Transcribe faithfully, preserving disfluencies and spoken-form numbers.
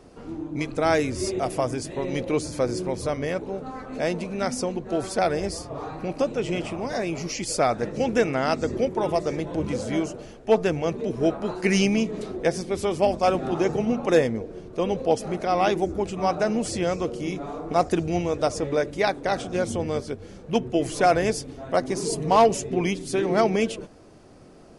Me traz a fazer esse, me trouxe a fazer esse pronunciamento é a indignação do povo cearense com tanta gente, não é injustiçada, é condenada comprovadamente por desvios, por demanda, por roubo, por crime. Essas pessoas voltaram ao poder como um prêmio. Então eu não posso me calar e vou continuar denunciando aqui na tribuna da Assembleia, que é a caixa de ressonância do povo cearense, para que esses maus políticos sejam realmente